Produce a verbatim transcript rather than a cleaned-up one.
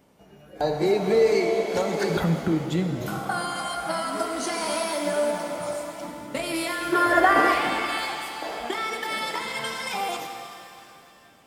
Baby, come to, come to gym.